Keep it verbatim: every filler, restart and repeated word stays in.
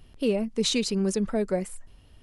Here, the shooting was in progress.